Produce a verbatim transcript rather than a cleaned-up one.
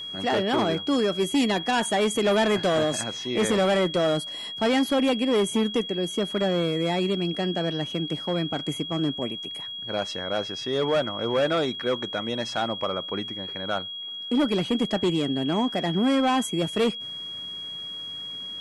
Claro, no, estudio. estudio, oficina, casa, es el hogar de todos. Así es. Es el hogar de todos. Fabián Soria, quiero decirte, te lo decía fuera de, de aire, me encanta ver la gente joven participando en política. Gracias, gracias. Sí, es bueno, es bueno y creo que también es sano para la política en general. Es lo que la gente está pidiendo, ¿no? Caras nuevas, ideas frescas.